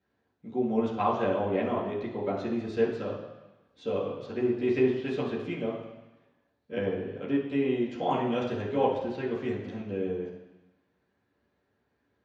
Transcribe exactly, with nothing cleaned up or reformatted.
en god måneds pause her over januar. Det, det går garanteret i sig selv, så, så, så det, det, det, det er sådan set fint nok. Øh, og det, det tror han egentlig også, det havde gjort, hvis det så ikke var fordi, han, han, øh,